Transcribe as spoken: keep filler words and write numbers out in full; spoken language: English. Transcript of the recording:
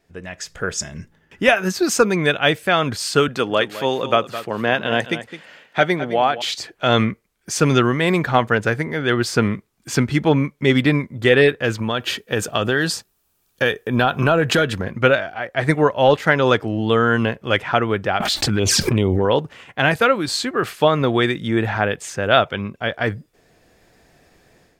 the next person. Yeah, this was something that I found so delightful, delightful about the about format. The format. And I think, and I think having, having watched, watched um, some of the remaining conference, I think that there was some some people maybe didn't get it as much as others. Uh, not not a judgment, but I, I think we're all trying to like learn like how to adapt to this new world. And I thought it was super fun the way that you had had it set up. And I, I